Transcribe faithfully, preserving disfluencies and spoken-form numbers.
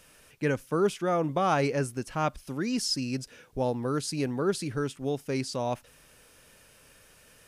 get a first round bye as the top three seeds, while Mercy and Mercyhurst will face off